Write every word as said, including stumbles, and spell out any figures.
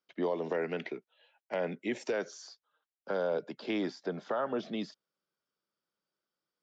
to be all environmental. And if that's uh, the case, then farmers need